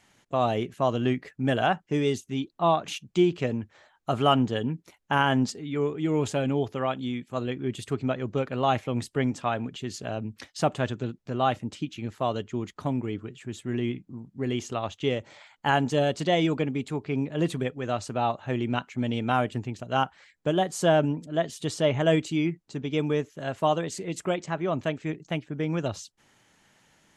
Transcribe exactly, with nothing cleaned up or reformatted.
by Father Luke Miller, who is the Archdeacon of London. And you're you're also an author, aren't you, Father Luke? We were just talking about your book, A Lifelong Springtime, which is um, subtitled the, the Life and Teaching of Father George Congreve, which was really released last year. And uh, today you're going to be talking a little bit with us about holy matrimony and marriage and things like that. But let's um, let's just say hello to you to begin with, uh, Father. It's it's great to have you on. Thank you, thank you for being with us.